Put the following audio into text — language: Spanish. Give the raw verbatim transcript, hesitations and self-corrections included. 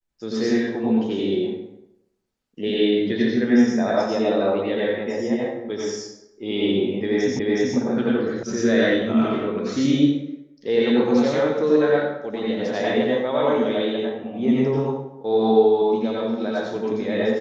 Entonces, como que eh, yo siempre me sentaba así al lado de ella a ver qué hacía, pues eh, de vez, de vez en cuando, pero entonces de ahí como que lo conocí, eh, lo conocía todo era por ella, o sea, ella jugaba y yo ahí la como viendo, o digamos las oportunidades